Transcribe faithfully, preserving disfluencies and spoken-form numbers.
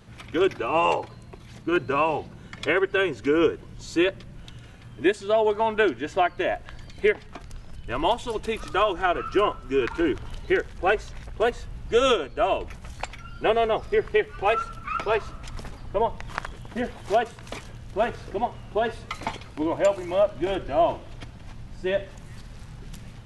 Good dog. Good dog. Everything's good. Sit. This is all we're gonna do, just like that. Here. Now I'm also gonna teach the dog how to jump good too. Here, place, place. Good dog. No, no, no. Here, here, place, place. Come on. Here, place, place. Come on, place. We're gonna help him up. Good dog. Sit.